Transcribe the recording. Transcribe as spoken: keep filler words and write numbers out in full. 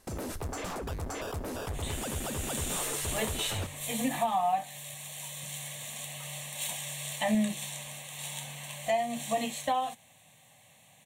which isn't hard, and then when it starts